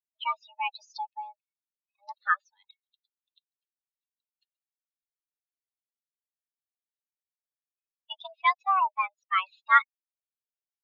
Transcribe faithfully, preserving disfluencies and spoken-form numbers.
address you registered with, and the password. You can filter events by start